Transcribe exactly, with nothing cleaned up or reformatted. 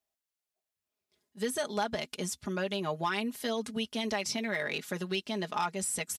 Visit Lubbock is promoting a wine-filled weekend itinerary for the weekend of August sixth